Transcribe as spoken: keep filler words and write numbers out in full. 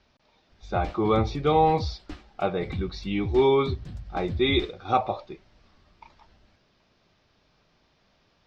Sa coïncidence avec l'oxyrose a été rapportée.